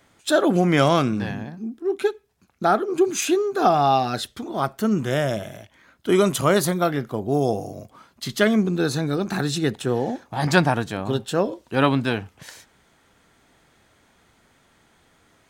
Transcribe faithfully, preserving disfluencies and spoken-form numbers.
숫자로 보면 네. 이렇게 나름 좀 쉰다 싶은 것 같은데 또 이건 저의 생각일 거고 직장인분들의 생각은 다르시겠죠. 완전 다르죠. 그렇죠. 여러분들